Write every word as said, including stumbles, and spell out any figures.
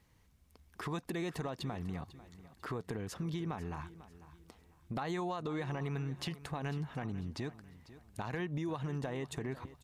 그것들에게 들어하지 말며 그것들을 섬기지 말라. 나 여호와 너의 하나님은 질투하는 하나님인즉 나를 미워하는 자의 죄를 갚고